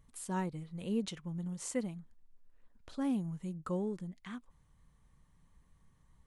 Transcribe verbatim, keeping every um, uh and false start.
Beside it, an aged woman was sitting, playing with a golden apple.